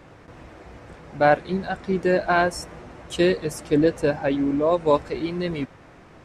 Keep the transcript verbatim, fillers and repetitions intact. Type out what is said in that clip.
بر این عقیده است که اسکلت هیولا واقعی نمیباشد.